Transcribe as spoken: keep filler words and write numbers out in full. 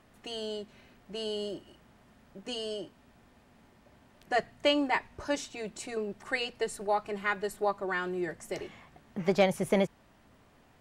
the the the the thing that pushed you to create this walk and have this walk around New York City? The Genesis Center.